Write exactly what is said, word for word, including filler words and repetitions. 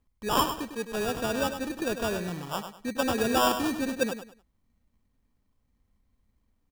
Plastic இப்ப சரியா திருப்பி வச்சா என்னம்மா? இப்ப நான் எல்லாத்தையும் திருத்தணும்.